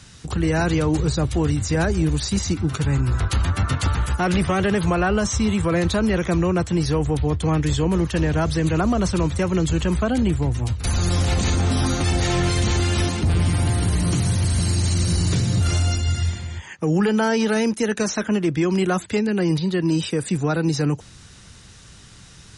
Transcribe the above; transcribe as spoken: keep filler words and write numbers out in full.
nukleary ao Zaporizhia i Rosia sy Ukraine. Ary nivandra ny Malala sy Rivalantrano miaraka aminao anatin'izao vaovao atoandro izao manoatra ny arabo izay amin'irana manasanao ampitiavana anjoitra amin'ny farany vaovao. Olana iray miteraka sakana lehibe eo amin'ny lafim-piainana indrindra ny fivoaran'ny zanako